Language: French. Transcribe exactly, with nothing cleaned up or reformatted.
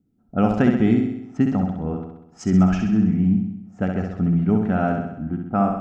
Alors Taipei, c'est entre autres ses marchés de nuit, sa gastronomie locale, le tap,